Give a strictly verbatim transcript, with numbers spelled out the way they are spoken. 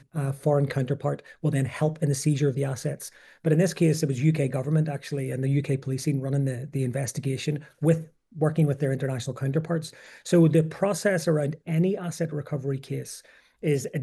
uh, foreign counterpart will then help in the seizure of the assets. But in this case, it was U K government actually and the U K policing running the, the investigation with working with their international counterparts. So the process around any asset recovery case is